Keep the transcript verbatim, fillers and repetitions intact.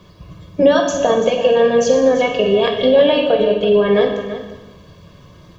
No obstante que la nación no la quería, Lola y Coyote Iguana